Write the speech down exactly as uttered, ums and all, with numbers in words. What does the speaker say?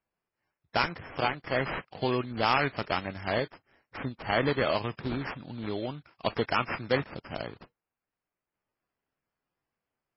Dank Frankreichs Kolonialvergangenheit sind Teile der Europäischen Union auf der ganzen Welt verteilt.